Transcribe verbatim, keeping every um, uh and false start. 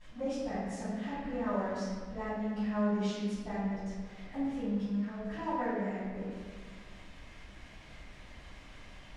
They spent some happy hours planning how they should spend it and thinking how clever they had been.